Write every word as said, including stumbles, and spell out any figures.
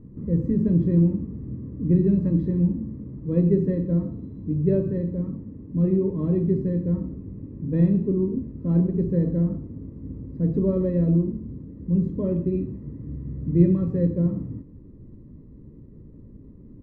SC సంక్షేమం, గిరిజన సంక్షేమం, వైద్య శాఖ, విద్యాశాఖ మరియు ఆరోగ్య శాఖ, బ్యాంకులు, కార్మిక శాఖ, సచివాలయాలు, మున్సిపాలిటీ, బీమా శాఖ,